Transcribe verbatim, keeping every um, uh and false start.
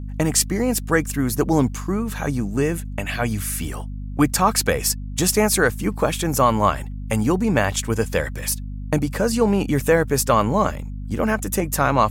and experience breakthroughs that will improve how you live and how you feel. With Talkspace, just answer a few questions online, and you'll be matched with a therapist. And because you'll meet your therapist online, you don't have to take time off